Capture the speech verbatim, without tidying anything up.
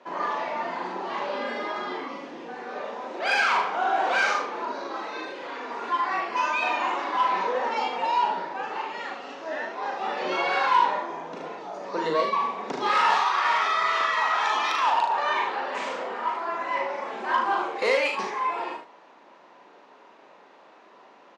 खुली भाई